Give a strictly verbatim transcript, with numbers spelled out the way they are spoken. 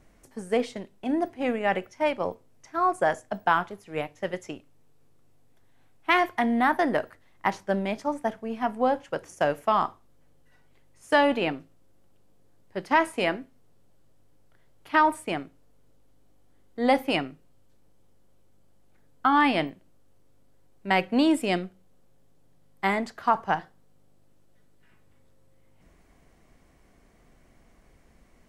position in the periodic table tells us about its reactivity. Have another look at the metals that we have worked with so far. Sodium, potassium, calcium, lithium, iron, magnesium, and copper.